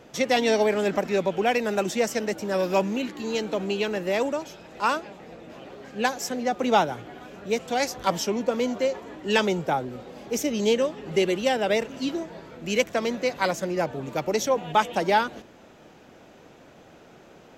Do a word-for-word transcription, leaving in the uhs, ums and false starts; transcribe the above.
Siete años de gobierno del Partido Popular, en Andalucía se han destinado dos mil quinientos millones de euros a la sanidad privada. Y esto es absolutamente lamentable. Ese dinero debería de haber ido directamente a la sanidad pública. Por eso basta ya.